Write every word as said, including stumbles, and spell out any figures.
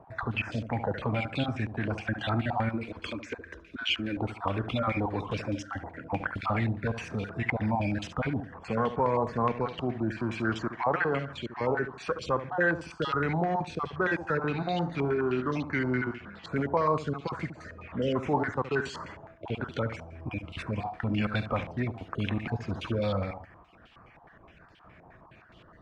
Le du fonds quatre-vingt-quinze était la semaine dernière à un euro trente-sept. Là, je viens de faire le plein à un euro soixante-cinq. Donc le baril baisse également en Espagne. Ça va pas, ça va pas trop baisser, c'est, c'est pareil, hein, c'est pareil. Ça, ça baisse, ça remonte, ça baisse, ça remonte. Euh, donc euh, ce n'est pas, ce n'est pas fixe. Mais il faut que ça baisse. Donc il faudra mieux répartir pour que les baisses soient